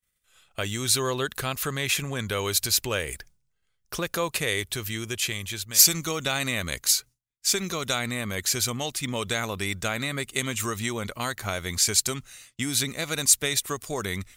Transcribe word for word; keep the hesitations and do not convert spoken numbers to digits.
A user alert confirmation window is displayed. Click OK to view the changes made. Cingo Dynamics. Cingo Dynamics is a multimodality dynamic image review and archiving system using evidence-based reporting